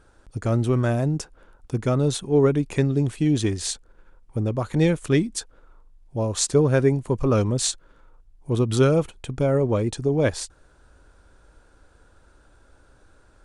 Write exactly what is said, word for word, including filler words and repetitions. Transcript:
The guns were manned, the gunners already kindling fuses, when the buccaneer fleet, while still heading for Palomas, was observed to bear away to the west.